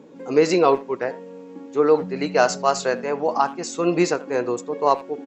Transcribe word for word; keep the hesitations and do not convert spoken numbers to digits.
Amazing output है। जो लोग दिल्ली के आसपास रहते हैं वो आके सुन भी सकते हैं दोस्तों, तो आपको